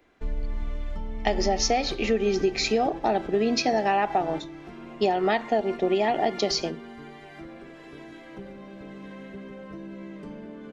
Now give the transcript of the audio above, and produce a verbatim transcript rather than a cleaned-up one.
Exerceix jurisdicció a la província de Galápagos i al mar territorial adjacent.